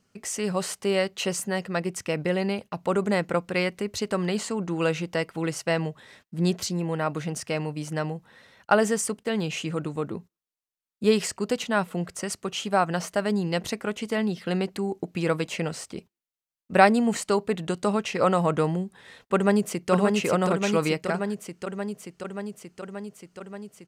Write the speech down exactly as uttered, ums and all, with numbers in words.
Elixy, hostie, česnek, magické byliny a podobné propriety přitom nejsou důležité kvůli svému vnitřnímu náboženskému významu, ale ze subtilnějšího důvodu. Jejich skutečná funkce spočívá v nastavení nepřekročitelných limitů upírovy činnosti. Brání mu vstoupit do toho či onoho domu, podmanit si toho či onoho člověka,